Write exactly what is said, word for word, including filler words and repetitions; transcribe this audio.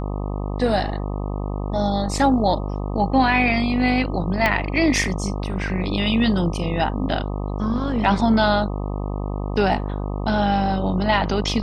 对，呃，像我，我跟我爱人，因为我们俩认识结，就是因为运动结缘的。哦，原来是。然后呢，对，呃，我们俩都踢